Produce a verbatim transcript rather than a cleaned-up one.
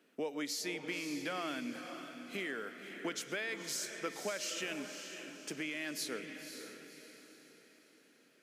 what we see being done here, which begs the question to be answered.